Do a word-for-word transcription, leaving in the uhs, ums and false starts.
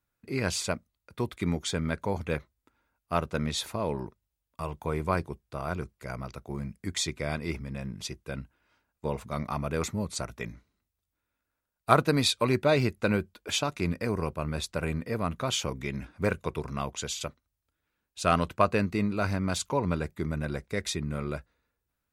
Iässä tutkimuksemme kohde Artemis Fowl alkoi vaikuttaa älykkäämältä kuin yksikään ihminen sitten Wolfgang Amadeus Mozartin. Artemis oli päihittänyt shakin Euroopan mestarin Evan Khashoggin verkkoturnauksessa, saanut patentin lähemmäs kolmellekymmenelle keksinnölle